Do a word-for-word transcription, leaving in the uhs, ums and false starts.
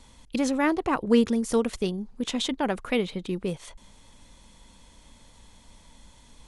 It is a roundabout wheedling sort of thing which I should not have credited you with.